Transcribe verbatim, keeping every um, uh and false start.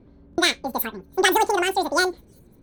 That is disheartening. And Godzilla King of the Monsters at the end,